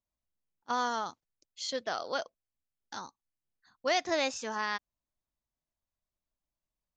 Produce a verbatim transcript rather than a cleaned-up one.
哦，是的，我，嗯，我也特别喜欢。